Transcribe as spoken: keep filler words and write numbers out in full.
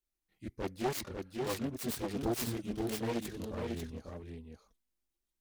И поддержка должны быть сосредоточены и в этих направлениях.